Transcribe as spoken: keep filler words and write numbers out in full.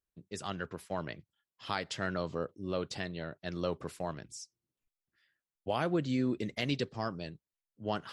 is underperforming, high turnover, low tenure, and low performance. Why would you, in any department, want